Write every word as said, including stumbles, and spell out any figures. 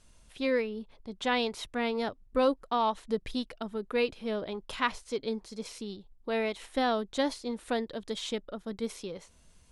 fury, the giant sprang up, broke off the peak of a great hill, and cast it into the sea, where it fell just in front of the ship of Odysseus.